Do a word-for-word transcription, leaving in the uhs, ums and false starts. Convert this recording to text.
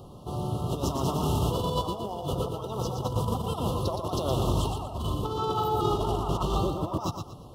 Ya sama-sama. Kamu mau ketemuannya sama siapa? Cowok pacaran?